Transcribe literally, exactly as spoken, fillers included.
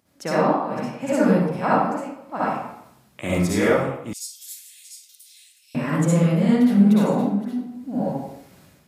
해석을 해볼게요. 엔젤 안젤은 종종 뭐